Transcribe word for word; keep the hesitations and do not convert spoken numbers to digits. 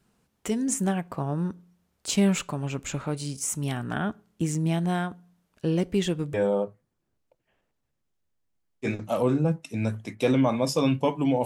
Tym znakom ciężko może przechodzić zmiana i zmiana lepiej, żeby يا إن أقول لك إنك بتتكلم عن مثلا بابلو